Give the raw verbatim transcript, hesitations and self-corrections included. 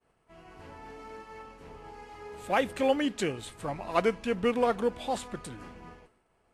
five kilometers from Aditya Birla Group Hospital.